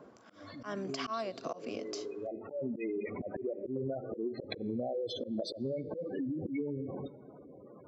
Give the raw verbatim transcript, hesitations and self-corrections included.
I'm tired of it.